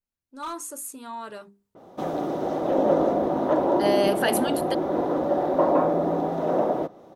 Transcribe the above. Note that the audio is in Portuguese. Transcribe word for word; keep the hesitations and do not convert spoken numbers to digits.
Nossa senhora. É, faz muito tempo.